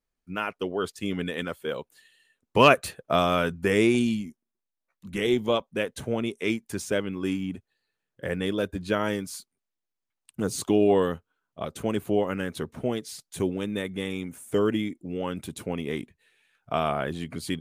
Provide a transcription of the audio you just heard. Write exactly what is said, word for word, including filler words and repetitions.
not the worst team in the N F L. But uh, they gave up that twenty-eight to seven lead, and they let the Giants score uh, twenty-four unanswered points to win that game thirty-one to twenty-eight. Uh, as you can see,